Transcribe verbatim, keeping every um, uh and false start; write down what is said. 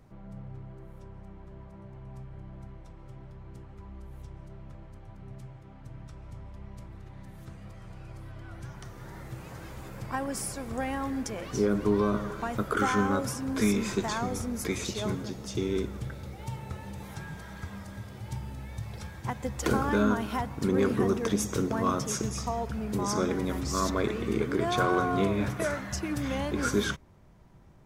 Я была окружена тысячами, тысячами детей. Тогда мне было триста двадцать. Они звали меня мамой, и я кричала: нет, их слишком